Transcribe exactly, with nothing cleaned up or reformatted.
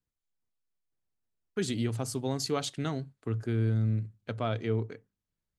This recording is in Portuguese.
Pois, e eu faço o balanço e eu acho que não, porque, epá, eu,